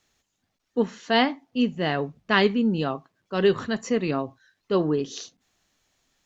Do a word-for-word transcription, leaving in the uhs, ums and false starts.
Bwffe, iddew, daufiniog, goruwchnaturiol, dywyll.